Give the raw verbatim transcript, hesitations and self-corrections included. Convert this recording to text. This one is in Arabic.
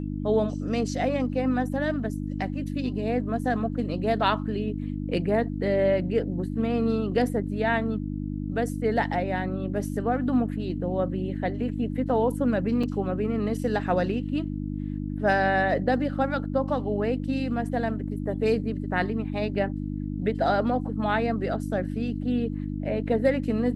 هو مش ايا كان مثلا، بس اكيد في اجهاد، مثلا ممكن اجهاد عقلي، اجهاد آه، ج- جسماني جسدي يعني. بس لا يعني، بس برضو مفيد، هو بيخليكي في تواصل ما بينك وما بين الناس اللي حواليكي. فده بيخرج طاقة جواكي، مثلا بتستفادي، بتتعلمي حاجة، بت... موقف معين بيأثر فيكي. آه، كذلك الناس